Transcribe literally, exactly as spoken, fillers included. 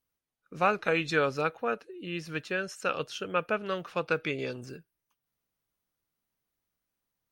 Walka idzie o zakład i zwycięzca otrzyma pewną kwotę pieniędzy.